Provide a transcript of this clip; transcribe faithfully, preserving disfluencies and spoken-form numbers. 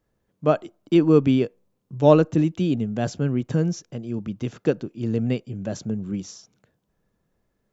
but it will be volatility in investment returns and it will be difficult to eliminate investment risk